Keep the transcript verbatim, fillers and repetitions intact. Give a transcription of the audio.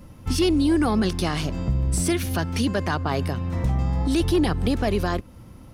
ये new normal क्या है सिर्फ वक्त ही बता पाएगा, लेकिन अपने परिवार